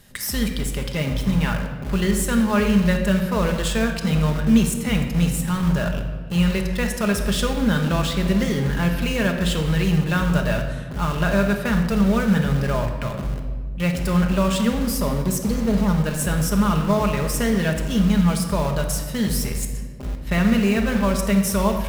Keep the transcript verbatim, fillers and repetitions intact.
Psykiska kränkningar. Polisen har inlett en förundersökning om misstänkt misshandel. Enligt presstalespersonen Lars Hedelin är flera personer inblandade, alla över femton år men under arton. Rektorn Lars Jonsson beskriver händelsen som allvarlig och säger att ingen har skadats fysiskt. Fem elever har stängts av